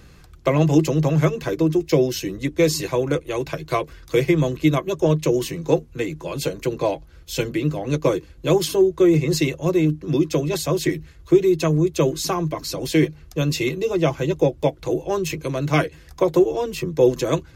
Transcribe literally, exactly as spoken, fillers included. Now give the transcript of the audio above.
特朗普總統響提到咗造船業嘅時候，略有提及，佢希望建立一個造船局嚟趕上中國。順便講一句，有數據顯示，我哋每做一艘船，佢哋就會做三百艘船，因此呢個又係一個國土安全嘅問題。國土安全部長